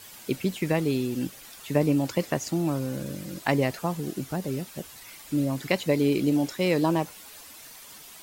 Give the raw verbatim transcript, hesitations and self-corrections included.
et puis tu vas les tu vas les montrer de façon euh, aléatoire ou, ou pas d'ailleurs peut-être, mais en tout cas tu vas les, les montrer l'un après